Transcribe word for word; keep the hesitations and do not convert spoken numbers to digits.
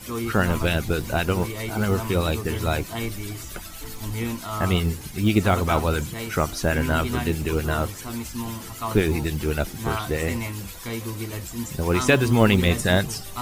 current event, but I don't. I never feel like there's like. I mean, you can talk about whether Trump said enough or didn't do enough. Clearly, he didn't do enough the first day. And what he said this morning made sense.